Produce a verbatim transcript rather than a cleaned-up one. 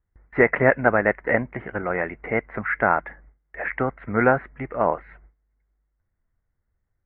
Sie erklärten dabei letztendlich ihre Loyalität zum Staat. Der Sturz Müllers blieb aus.